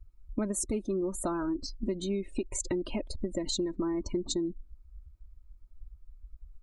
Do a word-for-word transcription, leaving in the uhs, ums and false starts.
Whether speaking or silent, the dew fixed and kept possession of my attention.